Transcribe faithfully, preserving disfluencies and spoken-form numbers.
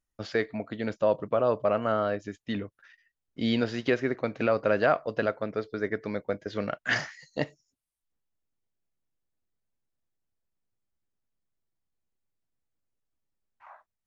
no sé, como que yo no estaba preparado para nada de ese estilo. Y no sé si quieres que te cuente la otra ya o te la cuento después de que tú me cuentes una.